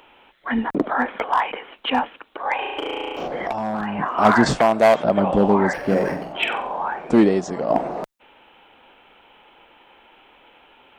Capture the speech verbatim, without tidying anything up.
when the first light is just breaking. Um, I just found out that my brother was gay three days ago.